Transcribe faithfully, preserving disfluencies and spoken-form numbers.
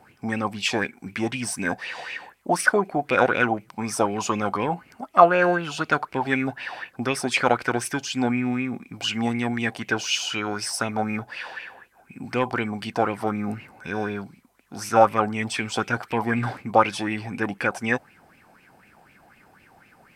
mianowicie bielizny, u schyłku P R L-u założonego, ale, że tak powiem, dosyć charakterystycznym brzmieniem, jak i też samym dobrym gitarowym zawalnięciem, że tak powiem, bardziej delikatnie.